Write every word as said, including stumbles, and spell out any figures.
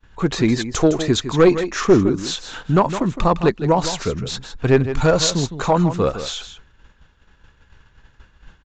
Socrates taught his great truths not from public rostrums, but in personal converse.